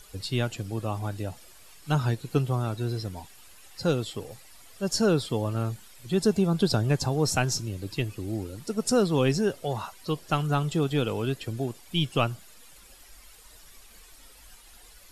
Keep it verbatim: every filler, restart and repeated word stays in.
冷气要全部都要换掉。那还有一个更重要的就是什么？厕所。那厕所呢？我觉得这地方最少应该超过三十年的建筑物了。这个厕所也是哇，都脏脏旧旧的，我就全部地砖。